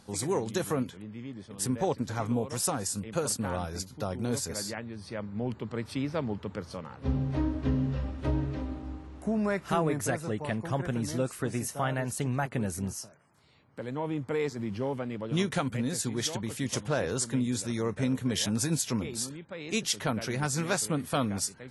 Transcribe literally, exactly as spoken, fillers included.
We're all different. It's important to have more precise and personalized diagnosis. How exactly can companies look for these financing mechanisms? New companies who wish to be future players can use the European Commission's instruments. Each country has investment funds.